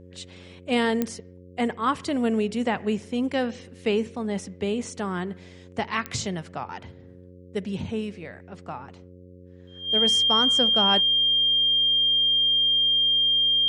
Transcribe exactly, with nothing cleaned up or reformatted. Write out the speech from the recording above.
And and often when we do that, we think of faithfulness based on the action of God, the behavior of God, the response of God